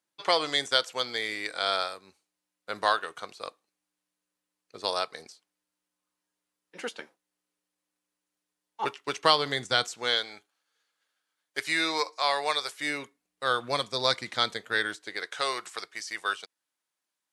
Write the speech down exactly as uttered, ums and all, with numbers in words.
Probably means that's when the um, embargo comes up. That's all that means. Interesting. Huh. Which which probably means that's when, if you are one of the few or one of the lucky content creators to get a code for the P C version,